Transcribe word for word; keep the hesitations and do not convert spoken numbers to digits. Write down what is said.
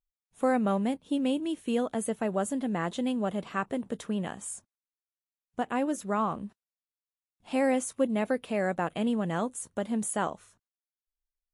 For a moment he made me feel as if I wasn't imagining what had happened between us. But I was wrong. Harris would never care about anyone else but himself.